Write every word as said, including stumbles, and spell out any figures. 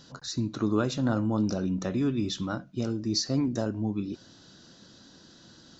S'introdueix en el món de l'interiorisme i el disseny del mobiliari.